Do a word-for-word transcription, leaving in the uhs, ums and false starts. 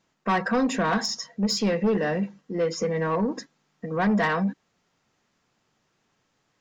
By contrast, Monsieur Hulot lives in an old and run-down